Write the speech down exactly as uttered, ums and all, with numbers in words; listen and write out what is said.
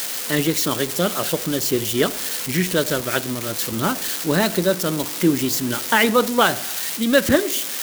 انجكسيون ريكتال الحقنه السيرجيه جوج ثلاثه اربعه مرات في النهار، وهكذا تنقيو جسمنا. عباد الله اللي ما فهمش